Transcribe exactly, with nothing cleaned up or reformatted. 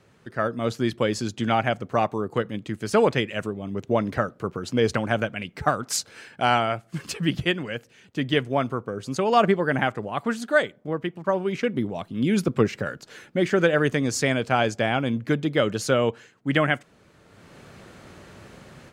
cart. Most of these places do not have the proper equipment to facilitate everyone with one cart per person. They just don't have that many carts uh, to begin with to give one per person. So a lot of people are going to have to walk, which is great. More people probably should be walking. Use the push carts. Make sure that everything is sanitized down and good to go, just so we don't have to